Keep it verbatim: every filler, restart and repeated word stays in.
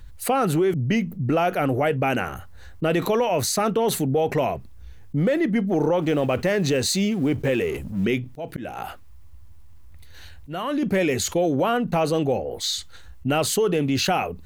Fans wave big black and white banner. Now the color of Santos Football Club. Many people rock the number ten jersey with Pele make popular. Now only Pele score one thousand goals. Now so them they shout,